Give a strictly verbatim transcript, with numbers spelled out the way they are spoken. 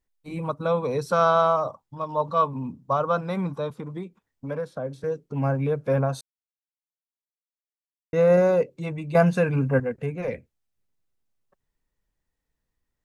कि मतलब ऐसा म- मौका बार बार नहीं मिलता है, फिर भी मेरे साइड से तुम्हारे लिए पहला ये ये विज्ञान से रिलेटेड है, ठीक है।